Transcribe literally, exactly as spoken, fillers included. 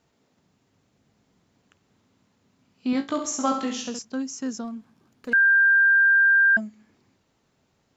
ютуб сваты шестой сезон